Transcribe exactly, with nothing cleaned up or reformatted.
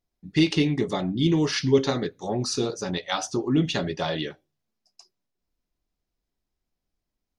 In Peking gewann Nino Schurter mit Bronze seine erste Olympiamedaille.